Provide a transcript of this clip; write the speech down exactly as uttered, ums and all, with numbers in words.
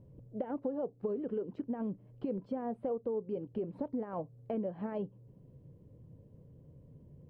đã phối hợp với lực lượng chức năng kiểm tra xe ô tô biển kiểm soát Lào N hai